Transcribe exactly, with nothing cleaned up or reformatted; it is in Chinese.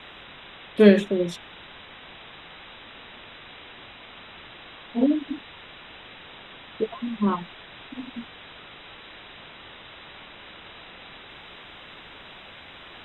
对，是的，是的。哦，哇，